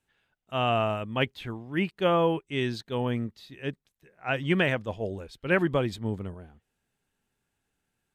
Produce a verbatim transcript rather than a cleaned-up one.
Uh, Mike Tirico is going to it, uh, – you may have the whole list, but everybody's moving around.